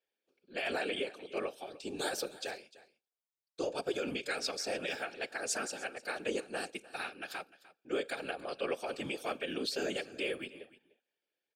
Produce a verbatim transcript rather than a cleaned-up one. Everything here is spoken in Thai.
และรายละเอียดของตัวละครที่น่าสนใจตัวภาพยนตร์มีการสอดแทรกเนื้อหาและการสร้างสถานการณ์ได้อย่างน่าติดตามนะครับด้วยการนำเอาตัวละครที่มีความเป็นลูเซอร์อย่างเดวิด